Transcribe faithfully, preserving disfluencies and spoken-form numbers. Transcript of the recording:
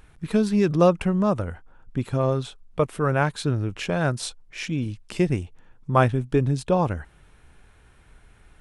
because he had loved her mother, because, but for an accident of chance, she, Kitty, might have been his daughter.